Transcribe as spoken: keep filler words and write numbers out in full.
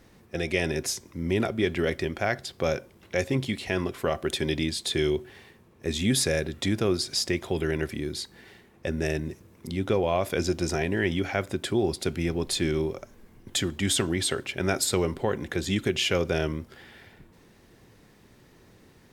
And again, it's may not be a direct impact, but I think you can look for opportunities to, as you said, do those stakeholder interviews. And then you go off as a designer and you have the tools to be able to to do some research. And that's so important because you could show them